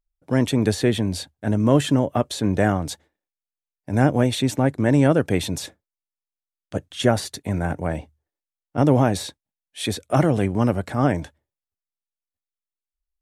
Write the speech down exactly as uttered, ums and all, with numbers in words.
gut-wrenching decisions and emotional ups and downs. In that way, she's like many other patients. But just in that way. Otherwise, she's utterly one of a kind.